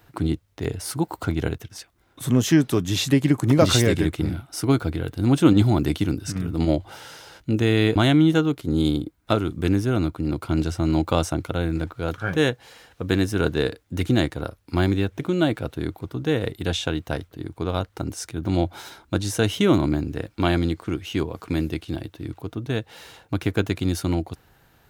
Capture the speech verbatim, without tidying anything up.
国ってすごく限られてるんですよ。その手術を実施できる国が限られてる。実施できる国がすごい限られてる。もちろん日本はできるんですけれども、うん、でマイアミにいた時にあるベネズエラの国の患者さんのお母さんから連絡があって、はい、ベネズエラでできないからマイアミでやってくんないかということでいらっしゃりたいということがあったんですけれども、まあ、実際費用の面でマイアミに来る費用は工面できないということで、まあ、結果的にその